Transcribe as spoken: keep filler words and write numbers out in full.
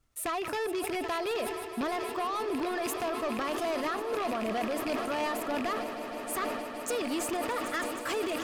cycle विक्रेताले मलाई कम गुणस्तरको बाइकलाई राम्रो भनेर बेच्ने प्रयास गर्दा साँच्चै रिसले त आँखै